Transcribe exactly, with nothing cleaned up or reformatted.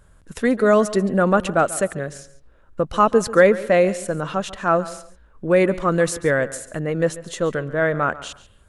The three girls didn't know much about sickness, but Papa's grave face and the hushed house weighed upon their spirits, and they missed the children very much.